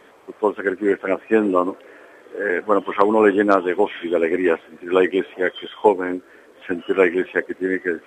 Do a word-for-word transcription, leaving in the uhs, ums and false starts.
por todo el sacrificio que están haciendo, ¿no? Eh, bueno, pues a uno le llena de gozo y de alegría sentir la Iglesia que es joven, sentir la Iglesia que tiene que